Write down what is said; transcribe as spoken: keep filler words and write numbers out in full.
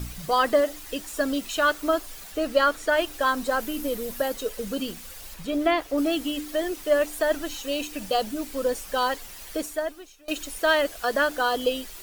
border इक समीक्षात्मक ते व्यावसायिक कामयाबी दे रूपै च उब्भरी, जिन्नै उ'नें गी फिल्मफेयर सर्वश्रेश्ठ डेब्यू पुरस्कार ते सर्वश्रेश्ठ सहायक अदाकार लेई